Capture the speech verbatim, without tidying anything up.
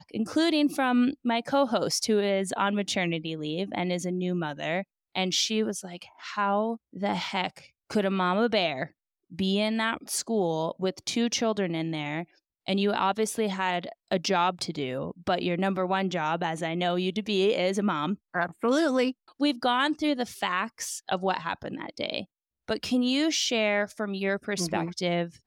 including from my co-host who is on maternity leave and is a new mother. And she was like, how the heck could a mama bear be in that school with two children in there? And you obviously had a job to do, but your number one job, as I know you to be, is a mom. Absolutely. We've gone through the facts of what happened that day, but can you share from your perspective, mm-hmm.